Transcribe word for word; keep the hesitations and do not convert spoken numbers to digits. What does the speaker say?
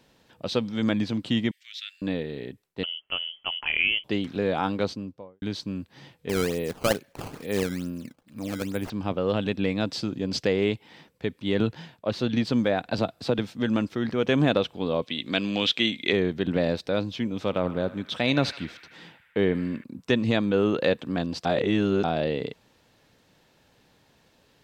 Og så vil man ligesom kigge på sådan øh, den del øh, Ankersen, Bøjlesen, øh, folk, øh, nogle af dem, der ligesom har været her lidt længere tid, Jens Dage, Pep Biel, og så ligesom være, altså, så det, vil man føle, det var dem her, der skulle rydde op i. Man måske øh, vil være større sandsynlighed for, at der vil være et nyt trænerskift. Øh, den her med, at man startede